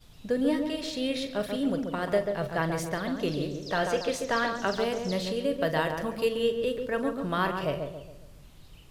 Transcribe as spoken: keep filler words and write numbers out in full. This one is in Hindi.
दुनिया के शीर्ष अफीम उत्पादक अफगानिस्तान के लिए ताजिकिस्तान अवैध नशीले पदार्थों के लिए एक प्रमुख मार्ग है।